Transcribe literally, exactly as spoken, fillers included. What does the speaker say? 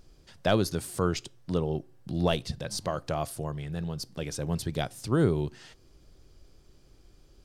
That was the first little light that sparked off for me. And then once, like I said, once we got through,